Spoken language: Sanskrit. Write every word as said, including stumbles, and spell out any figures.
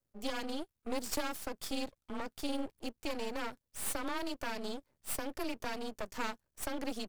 द्यानी, मिर्जा, फकीर, मकीन इत्यनेन समानितानि, संकलितानि तथा संगृहीतानि।